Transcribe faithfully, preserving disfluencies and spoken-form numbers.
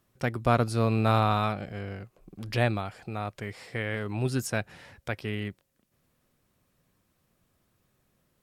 tak bardzo na y, dżemach, na tych y, muzyce takiej